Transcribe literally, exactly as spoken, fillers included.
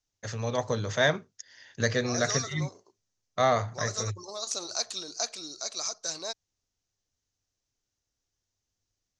في الموضوع كله، فاهم؟ لكن عايز لكن اقول لك ان هو اه وعايز عايز اقول لك ان هو اصلا الاكل الاكل الاكل حتى هناك